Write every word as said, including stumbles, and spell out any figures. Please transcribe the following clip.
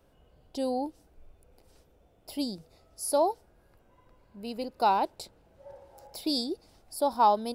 two, three. So we will cut three. So how many